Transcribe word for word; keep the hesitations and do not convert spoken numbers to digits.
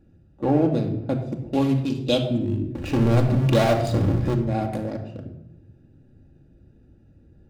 Goldman had supported his deputy, Shamantha Gadsden, in that election.